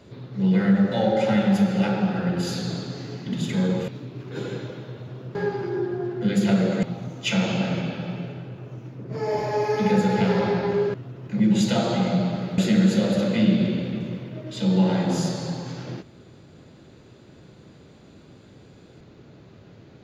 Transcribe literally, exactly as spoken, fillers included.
We'll learn all kinds of Latin words and historical. At least have a childlike because of how we will stop being, perceive ourselves to be so wise.